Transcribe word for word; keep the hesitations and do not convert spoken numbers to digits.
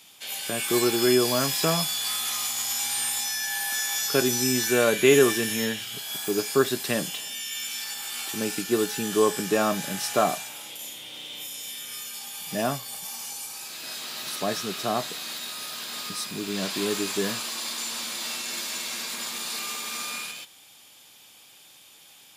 Back over the radio alarm saw. Cutting these uh, dados in here for the first attempt to make the guillotine go up and down and stop. Now, slicing the top and smoothing out the edges there.